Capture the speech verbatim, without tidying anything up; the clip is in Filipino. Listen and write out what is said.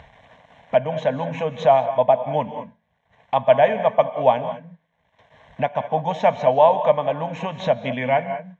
padung sa lungsod sa Babatngon. Ang padayon nga pag-uwan nakapugosab sa wow ka mga lungsod sa biliran